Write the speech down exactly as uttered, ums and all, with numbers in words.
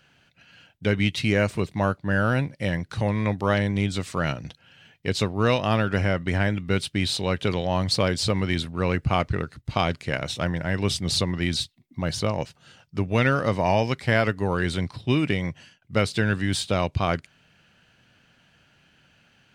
W T F with Marc Maron, and Conan O'Brien Needs a Friend. It's a real honor to have Behind the Bits be selected alongside some of these really popular podcasts. I mean, I listen to some of these myself. The winner of all the categories, including Best Interview Style Podcast.